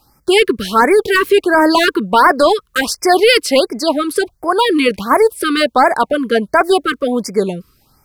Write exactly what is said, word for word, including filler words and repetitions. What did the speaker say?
तेक भारी ट्रैफिक रहलाक बादो आश्चर्य छैक जे हमसभ कोना निर्धारित समय पर अपन गंतव्य पर पहुँचि गेलहुँ।